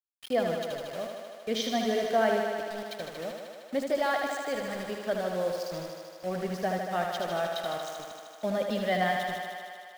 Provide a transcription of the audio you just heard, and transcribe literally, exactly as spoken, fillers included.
Piyano çalıyor. Yaşına göre gayet iyi çalıyor. Mesela isterim hani bir kanal olsun. Orada güzel parçalar çalsın. Ona imrenen çocuk